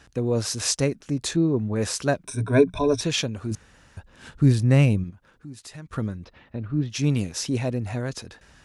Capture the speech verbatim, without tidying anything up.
There was the stately tomb where slept the great politician whose, whose name, whose temperament, and whose genius he had inherited.